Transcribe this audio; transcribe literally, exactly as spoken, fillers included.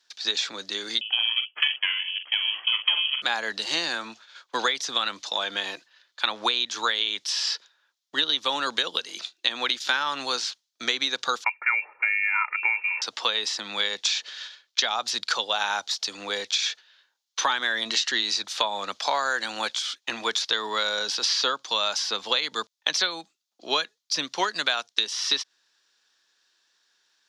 position would do. He mattered to him were rates of unemployment, kind of wage rates, really vulnerability. And what he found was maybe the perfect a place in which jobs had collapsed, in which primary industries had fallen apart, in which in which there was a surplus of labor. And so what's important about this system